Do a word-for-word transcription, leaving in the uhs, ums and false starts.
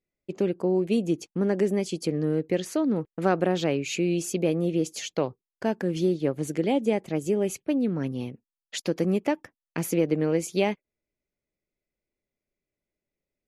И только увидеть многозначительную персону, воображающую из себя невесть что, как в ее взгляде отразилось понимание. Что-то не так? Осведомилась я,